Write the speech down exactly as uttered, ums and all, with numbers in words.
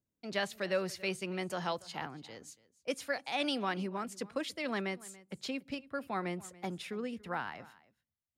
just for those facing mental health challenges. It's for anyone who wants to push their limits, achieve peak performance, and truly thrive.